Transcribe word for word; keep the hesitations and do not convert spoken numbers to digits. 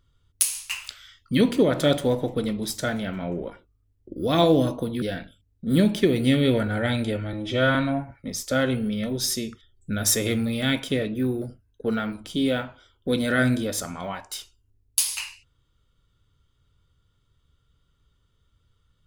Nyuki watatu wako kwenye bustani ya maua. Wao wako juu ya jani. Nyuki wenyewe wana rangi ya manjano, mistari mieusi na sehemu yake ya juu kuna mkia wenye rangi ya samawati.